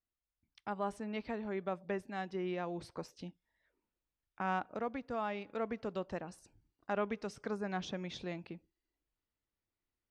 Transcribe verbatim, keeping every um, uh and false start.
a vlastne nechať ho iba v beznádeji a úzkosti. A robí to aj, robí to doteraz. A robí to skrze naše myšlienky.